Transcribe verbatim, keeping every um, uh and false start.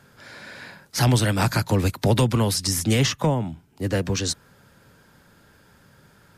Samozrejme, akákoľvek podobnosť s dneškom, nedaj Bože,